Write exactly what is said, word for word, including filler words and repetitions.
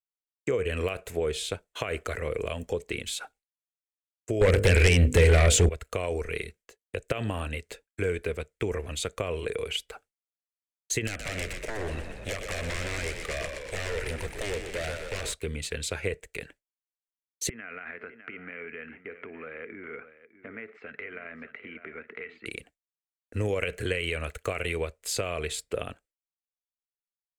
joiden latvoissa haikaroilla on kotinsa. Vuorten rinteillä asuvat kauriit ja tamaanit löytävät turvansa kallioista. Sinä panit kuun jakamaan aikaa ja aurinko tietää laskemisensa hetken. Sinä lähetät pimeyden ja tulee yö, ja metsän eläimet hiipivät esiin. Nuoret leijonat karjuvat saalistaan.